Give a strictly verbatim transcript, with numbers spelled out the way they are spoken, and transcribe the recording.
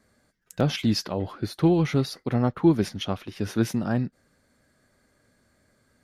Das schließt auch historisches oder naturwissenschaftliches Wissen ein.